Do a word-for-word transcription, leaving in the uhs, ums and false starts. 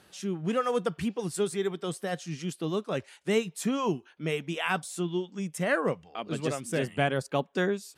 We don't know what the people associated with those statues used to look like. They too may be absolutely terrible. Uh, but is what just, I'm saying. Just better sculptors.